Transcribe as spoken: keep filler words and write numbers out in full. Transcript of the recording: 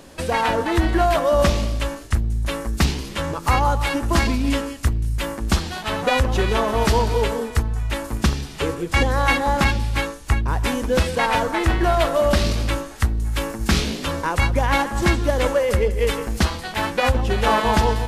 Siren blow, my heart skip a beat. Don't you know? Every time I hear the siren blow, I've got to get away. Don't you know?